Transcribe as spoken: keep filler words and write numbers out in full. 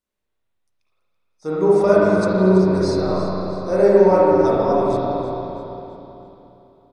D llufan yettmuruden ass-a ara yuɣalen d amɣar uzemmur.